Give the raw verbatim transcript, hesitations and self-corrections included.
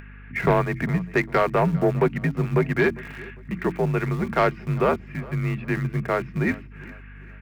Şu an hepimiz tekrardan bomba gibi, zımba gibi mikrofonlarımızın karşısında, siz dinleyicilerimizin karşısındayız.